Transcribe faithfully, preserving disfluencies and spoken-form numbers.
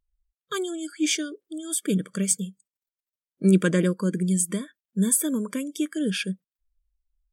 Они у них еще не успели покраснеть. Неподалеку от гнезда, на самом коньке крыши,